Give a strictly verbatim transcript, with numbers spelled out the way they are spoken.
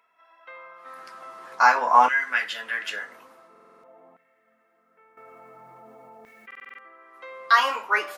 I will honor my gender journey. I am grateful